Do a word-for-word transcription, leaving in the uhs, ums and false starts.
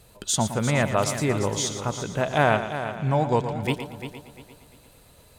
som förmedlas till oss att det är något viktigt.